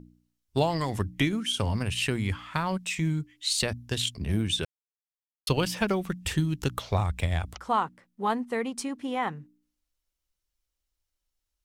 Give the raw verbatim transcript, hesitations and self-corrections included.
Long overdue, so I'm going to show you how to set the snooze up. So let's head over to the clock app. Clock, one thirty-two p m